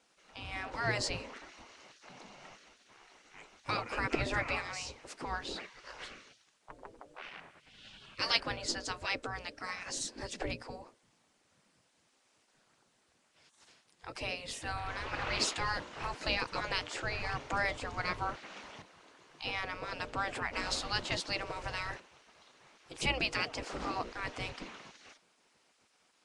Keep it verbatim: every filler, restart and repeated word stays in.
And where is he? Oh crap, he's right behind me, of course. I like when he says a viper in the grass. That's pretty cool. Okay, so I'm gonna restart, hopefully on that tree or bridge or whatever. And I'm on the bridge right now, so let's just lead him over there. It shouldn't be that difficult, I think.